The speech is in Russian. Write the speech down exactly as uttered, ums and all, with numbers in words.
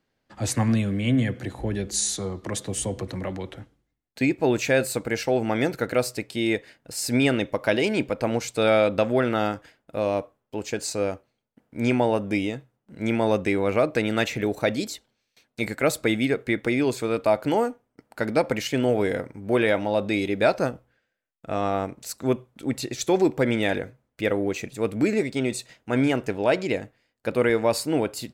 основные умения приходят с, просто с опытом работы. Ты, получается, пришел в момент как раз-таки смены поколений, потому что довольно, получается, немолодые, немолодые вожатые, они начали уходить, и как раз появилось, появилось вот это окно, когда пришли новые, более молодые ребята. Вот что вы поменяли в первую очередь? Вот были какие-нибудь моменты в лагере, которые вас, ну, вот